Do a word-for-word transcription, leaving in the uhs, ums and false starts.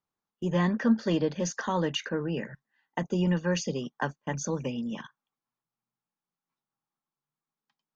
He then completed his college career at the University of Pennsylvania.